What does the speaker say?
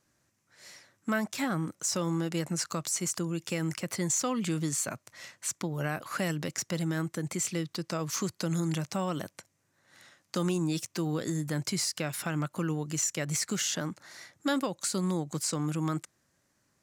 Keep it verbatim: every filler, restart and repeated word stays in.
Man kan, som vetenskapshistorikern Katrin Soljo visat, spåra självexperimenten till slutet av sjuttonhundratalet. De ingick då i den tyska farmakologiska diskursen, men var också något som romant-